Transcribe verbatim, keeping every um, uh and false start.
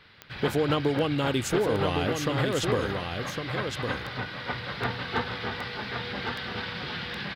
before number one ninety-four arrives from Harrisburg. From Harrisburg.